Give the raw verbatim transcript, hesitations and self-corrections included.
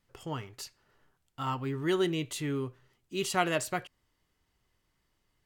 point. Uh, we really need to, each side of that spectrum,